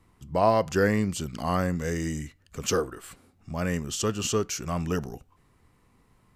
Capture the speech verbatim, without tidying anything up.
Bob James, and I'm a conservative. My name is such and such, and I'm liberal.